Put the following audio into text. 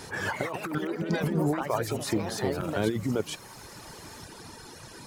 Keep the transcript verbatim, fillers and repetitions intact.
Alors que le, le navet de morue, par exemple, c'est un légume absolument